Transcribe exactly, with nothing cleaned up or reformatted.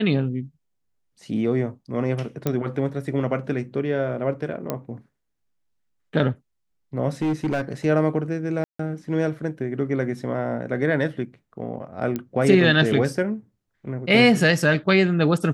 así. Sí, obvio. No, no, y aparte- esto igual te muestra así como una parte de la historia, la parte real, no, pues. Claro. No, sí, sí, la, sí, ahora me acordé de la si no voy al frente, creo que la que se llama, la que era Netflix, como Al Sí, Quiet de on the Netflix. Western, una cuestión así. Esa, esa, el Quiet in the Western